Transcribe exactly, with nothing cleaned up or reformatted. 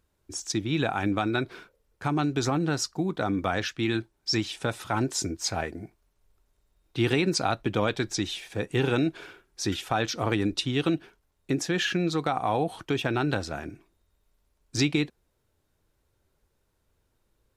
ins Zivile einwandern, kann man besonders gut am Beispiel sich verfranzen zeigen. Die Redensart bedeutet sich verirren, sich falsch orientieren, inzwischen sogar auch durcheinander sein. Sie geht